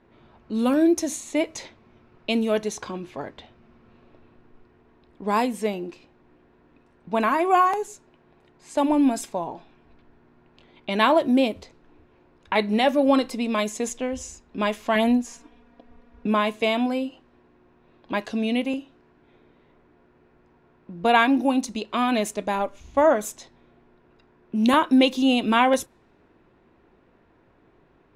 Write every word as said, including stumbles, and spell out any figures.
Learn to sit in your discomfort. Rising. When I rise, someone must fall. And I'll admit, I'd never want it to be my sisters, my friends, my family, my community. But I'm going to be honest about first, not making it my responsibility